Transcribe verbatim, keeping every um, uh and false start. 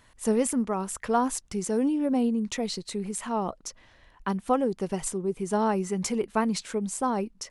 So Isumbras clasped his only remaining treasure to his heart, and followed the vessel with his eyes until it vanished from sight.